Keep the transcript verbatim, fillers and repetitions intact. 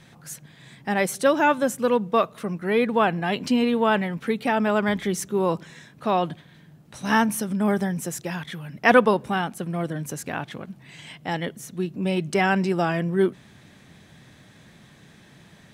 And I still have this little book from grade one, nineteen eighty-one, in Pre-Cam Elementary School called Plants of Northern Saskatchewan, Edible Plants of Northern Saskatchewan. And it's, we made dandelion root